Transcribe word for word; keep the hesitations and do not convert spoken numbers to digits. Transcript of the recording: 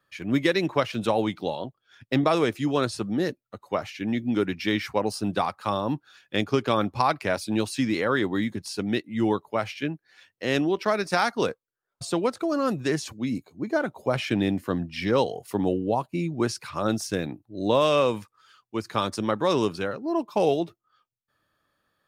We getting questions all week long. And by the way, if you want to submit a question, you can go to jay schwedelson dot com and click on podcast, and you'll see the area where you could submit your question, and we'll try to tackle it. So what's going on this week? We got a question in from Jill from Milwaukee, Wisconsin. Love Wisconsin. My brother lives there. A little cold,